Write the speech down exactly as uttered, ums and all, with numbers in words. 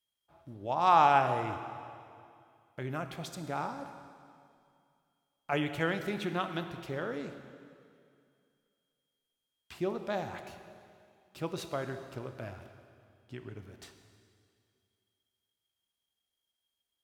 Why? Are you not trusting God? Are you carrying things you're not meant to carry? Peel it back. Kill the spider, kill it bad. Get rid of it.